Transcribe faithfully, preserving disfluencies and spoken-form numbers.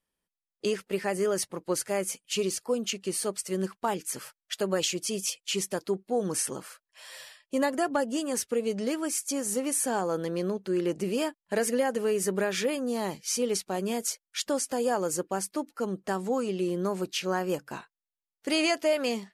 Их приходилось пропускать через кончики собственных пальцев, чтобы ощутить чистоту помыслов. Иногда богиня справедливости зависала на минуту или две, разглядывая изображения, силясь понять, что стояло за поступком того или иного человека. «Привет, Эми!